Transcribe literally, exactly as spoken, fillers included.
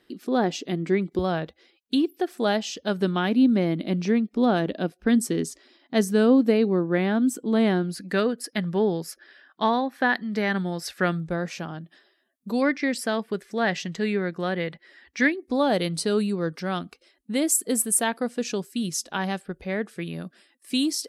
eat flesh and drink blood. Eat the flesh of the mighty men and drink blood of princes, as though they were rams, lambs, goats, and bulls, all fattened animals from Bashan. Gorge yourself with flesh until you are glutted. Drink blood until you are drunk. This is the sacrificial feast I have prepared for you. Feast